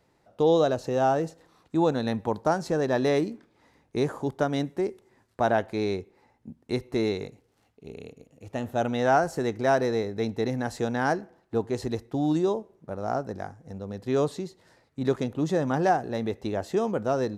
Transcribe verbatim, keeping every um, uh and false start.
todas las edades. Y bueno, la importancia de la ley es justamente para que este, eh, esta enfermedad se declare de, de interés nacional, lo que es el estudio, ¿verdad?, de la endometriosis, y lo que incluye además la, la investigación, ¿verdad?, de,